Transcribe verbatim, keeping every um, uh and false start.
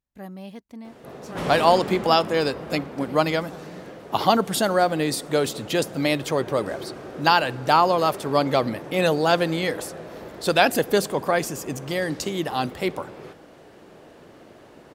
പ്രമേഹത്തിന് Right, all the people out there that think we're running government, one hundred percent of revenues goes to just the mandatory programs. Not a dollar left to run government in eleven years. So that's a fiscal crisis. It's guaranteed on paper.